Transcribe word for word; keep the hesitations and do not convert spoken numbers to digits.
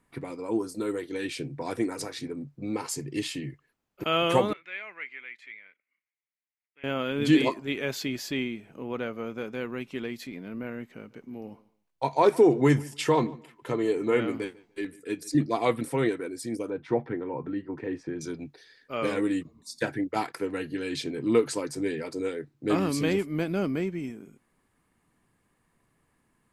about that. Oh, there's no regulation, but I think that's actually the massive issue. The uh, problem... They are regulating it. Yeah, the, you... the S E C or whatever, they're, they're regulating in America a bit more. I, I thought with Trump coming in at the moment, yeah. they, they've, it seems like I've been following it a bit, and it seems like they're dropping a lot of the legal cases and oh. they're really stepping back the regulation. It looks like to me. I don't know. Maybe, oh, maybe just... no, maybe.